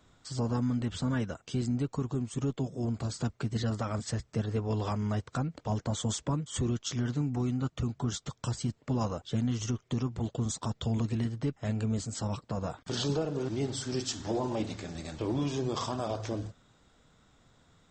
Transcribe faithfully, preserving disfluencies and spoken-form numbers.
адаммын деп санайды. Кезінде көркем сүрет окуун тастап кете жаздаган сәттерде болгонун айткан Балтас Оспан сүрөтчүлөрдүн боюнда төңкөрүстүк касиет болот және жүрөктөрү булкунуска толуу келет деп әңгимесин сабактады. Бир жылдар мен сүрөтчү боло албайт экен деген өзүңө канагаттанып